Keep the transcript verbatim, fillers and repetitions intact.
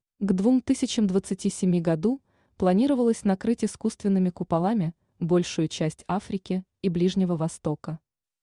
К две тысячи двадцати семи году планировалось накрыть искусственными куполами большую часть Африки и Ближнего Востока.